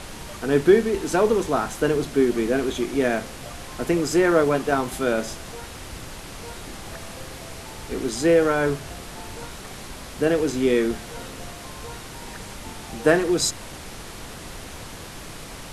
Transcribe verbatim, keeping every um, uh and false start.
I know Booby, Zelda was last, then it was Booby, then it was you. Yeah, I think Zero went down first. It was Zero, then it was you, then it was